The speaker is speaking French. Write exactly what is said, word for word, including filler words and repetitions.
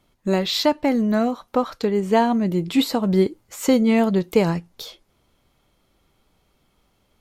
La chapelle nord porte les armes des du Sorbier, seigneurs de Thérac.